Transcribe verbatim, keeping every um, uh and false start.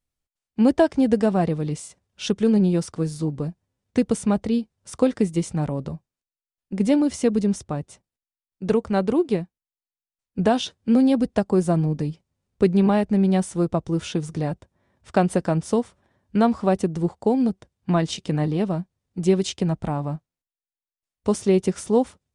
Мы так не договаривались, шиплю на нее сквозь зубы. Ты посмотри, сколько здесь народу. Где мы все будем спать? Друг на друге? Даш, ну не быть такой занудой. Поднимает на меня свой поплывший взгляд. В конце концов, нам хватит двух комнат, мальчики налево, девочки направо. После этих слов